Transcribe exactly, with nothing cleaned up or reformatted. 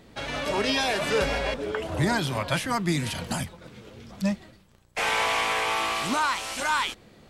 とりあえずとりあえず私はビールじゃないね。うまいトライ。